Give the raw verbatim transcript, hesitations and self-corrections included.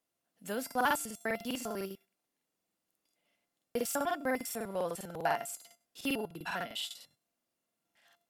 Those glasses break easily. If someone breaks the rules in the West, he will be punished.